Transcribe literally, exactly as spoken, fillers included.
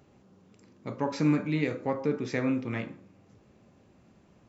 approximately a quarter to seven tonight.